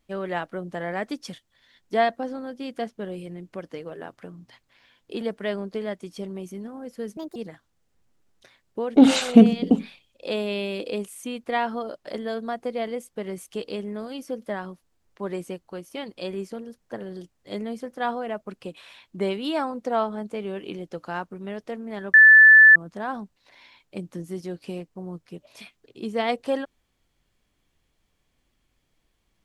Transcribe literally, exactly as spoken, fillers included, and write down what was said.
Y le voy a preguntar a la teacher. Ya pasó unos días, pero dije, no importa, igual la voy a preguntar. Y le pregunto y la teacher me dice, no, eso es mentira. Porque él, eh, él sí trajo los materiales, pero es que él no hizo el trabajo por esa cuestión. Él hizo los tra- él no hizo el trabajo, era porque debía un trabajo anterior y le tocaba primero terminarlo con el nuevo trabajo. Entonces yo quedé como que, ¿y sabe qué?